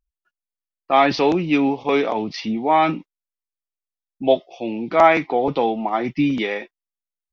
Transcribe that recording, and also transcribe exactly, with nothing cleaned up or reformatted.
大嫂要去牛池灣沐紅街嗰度買啲嘢